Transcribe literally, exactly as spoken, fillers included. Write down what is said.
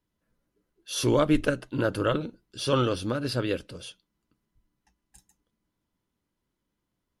Su hábitat natural son los mares abiertos.